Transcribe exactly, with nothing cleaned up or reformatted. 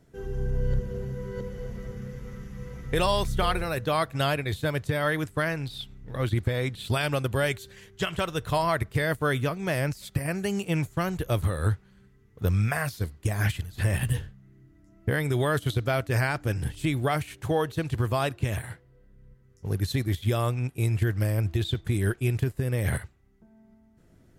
It all started on a dark night in a cemetery with friends. Rosie Page slammed on the brakes, jumped out of the car to care for a young man standing in front of her with a massive gash in his head. Hearing the worst was about to happen, she rushed towards him to provide care, only to see this young, injured man disappear into thin air.